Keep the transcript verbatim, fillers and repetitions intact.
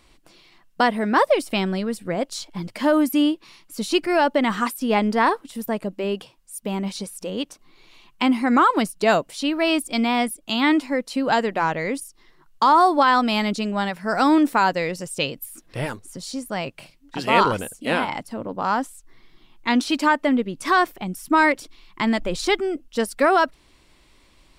But her mother's family was rich and cozy, so she grew up in a hacienda, which was like a big Spanish estate. And her mom was dope. She raised Inez and her two other daughters, all while managing one of her own father's estates. Damn. So she's like she's a boss. Handling it. Yeah. yeah, total boss. And she taught them to be tough and smart and that they shouldn't just grow up.